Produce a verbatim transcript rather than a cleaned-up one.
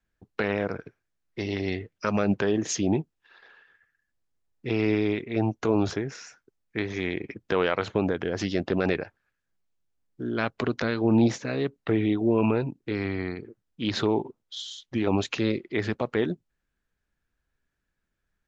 súper eh, amante del cine. Eh, entonces, eh, te voy a responder de la siguiente manera. La protagonista de Pretty Woman eh, hizo, s- digamos que ese papel